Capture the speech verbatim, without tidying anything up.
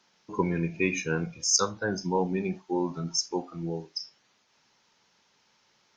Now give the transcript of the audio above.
communication is sometimes more meaningful than the spoken words.